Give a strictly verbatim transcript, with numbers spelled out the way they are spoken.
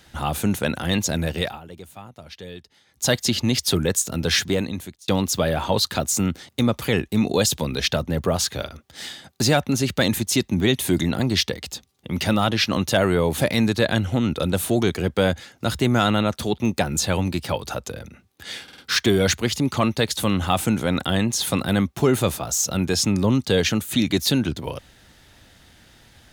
H fünf N eins eine reale Gefahr darstellt, zeigt sich nicht zuletzt an der schweren Infektion zweier Hauskatzen im April im U S-Bundesstaat Nebraska. Sie hatten sich bei infizierten Wildvögeln angesteckt. Im kanadischen Ontario verendete ein Hund an der Vogelgrippe, nachdem er an einer toten Gans herumgekaut hatte. Stöhr spricht im Kontext von H fünf N eins von einem Pulverfass, an dessen Lunte schon viel gezündelt wurde.